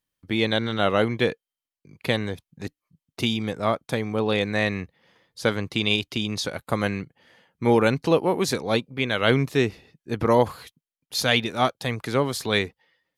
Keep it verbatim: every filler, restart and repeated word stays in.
being in and around it, kind of the team at that time, Willie, and then seventeen eighteen sort of coming more into it. What was it like being around the, the Broch side at that time? Because obviously